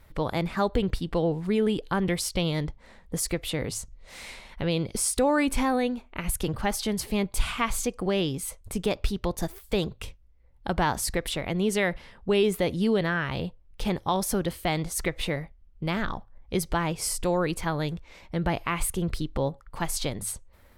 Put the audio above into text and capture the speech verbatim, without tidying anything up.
and helping people really understand the scriptures. I mean, storytelling, asking questions, fantastic ways to get people to think about scripture. And these are ways that you and I can also defend scripture now, is by storytelling and by asking people questions.